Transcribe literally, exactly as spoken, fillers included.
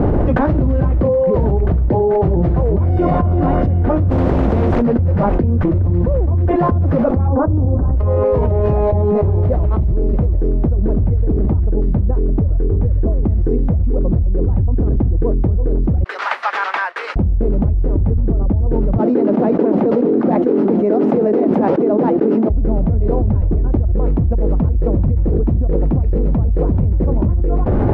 You got to do like oh, oh, oh. You got to like it, come to me, dancing and it's got things to do. Don't be loud, because the power do like oh. Yo, I'm really in it. So much skill is impossible not to feel it. Really, M C that you ever met in your life. I'm trying to see your work with a little sweat. In your life, I got an idea. And it might sound silly, but I wanna roll your body in the tight when Philly. Crack it, pick it up, seal it in, try to get a light. Cause you know we gon' burn it all night. And I just might double the ice on it with double the price.